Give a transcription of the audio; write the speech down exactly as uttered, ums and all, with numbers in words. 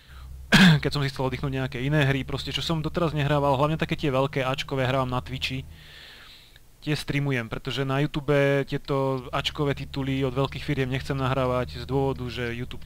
keď som si chcel oddychnúť nejaké iné hry, proste čo som doteraz nehrával, hlavne také tie veľké Ačkové hrávam na Twitchi. Tie streamujem, pretože na YouTube tieto Ačkové tituly od veľkých firiem nechcem nahrávať z dôvodu, že YouTube